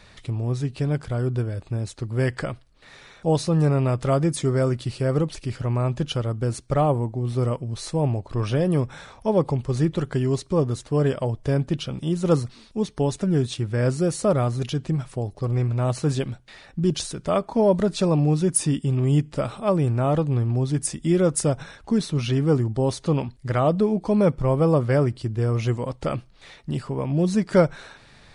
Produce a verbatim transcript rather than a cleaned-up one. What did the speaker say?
muzike na kraju devetnaestog veka. Oslonjena na tradiciju velikih evropskih romantičara bez pravog uzora u svom okruženju, ova kompozitorka je uspela da stvori autentičan izraz uspostavljajući veze sa različitim folklornim nasleđem. Bič se tako obraćala muzici Inuita, ali i narodnoj muzici Iraca koji su živeli u Bostonu, gradu u kome je provela veliki deo života. Njihova muzika